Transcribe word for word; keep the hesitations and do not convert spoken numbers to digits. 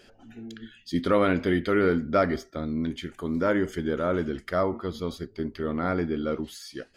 Si trova nel territorio del Daghestan, nel circondario federale del Caucaso settentrionale della Russia.